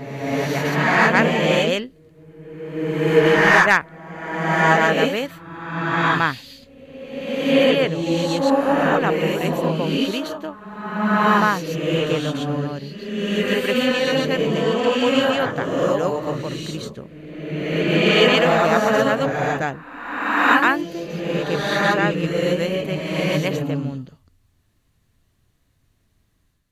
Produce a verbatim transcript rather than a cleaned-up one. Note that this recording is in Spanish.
dejar de él irá cada vez más. Quiero y escojo la pobreza con Cristo más que los honores. Prefiero ser tenido por idiota, loco por Cristo. Primero que ha pasado por tal, antes que por sabio y prudente en este mundo.